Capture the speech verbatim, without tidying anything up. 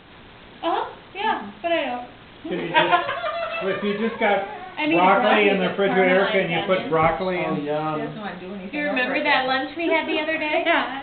Uh-huh, yeah, but I don't. So you just, well, if you just got I mean, broccoli in the refrigerator, can you put broccoli in? Oh, yeah. He doesn't want to do anything. Do you remember that lunch we had the other day? Yeah.